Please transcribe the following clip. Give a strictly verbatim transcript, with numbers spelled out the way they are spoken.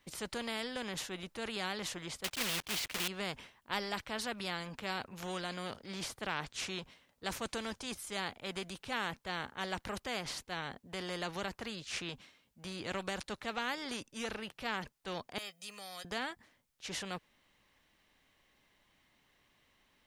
Pizzatonello nel suo editoriale sugli Stati Uniti scrive: alla Casa Bianca volano gli stracci. La fotonotizia è dedicata alla protesta delle lavoratrici di Roberto Cavalli, il ricatto è di moda, ci sono